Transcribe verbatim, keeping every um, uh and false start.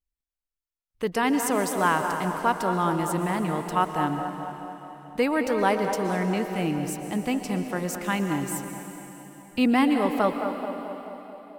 The dinosaurs laughed and clapped along as Emmanuel taught them. They were delighted to learn new things and thanked him for his kindness. Emmanuel felt